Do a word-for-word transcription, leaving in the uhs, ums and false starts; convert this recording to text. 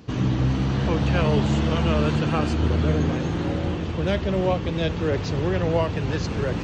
hotels. Oh no, that's a hospital. Never mind. We're not going to walk in that direction. We're going to walk in this direction.